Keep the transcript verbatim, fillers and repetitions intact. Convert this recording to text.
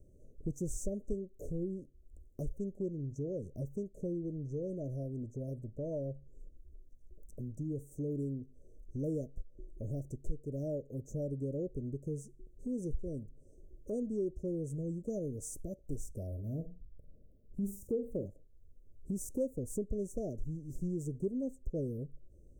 which is something Curry, I think, would enjoy. I think Curry would enjoy not having to drive the ball and do a floating layup or have to kick it out or try to get open, because here's the thing. N B A players know you gotta respect this guy, man. He's skillful. He's skillful. Simple as that. He he is a good enough player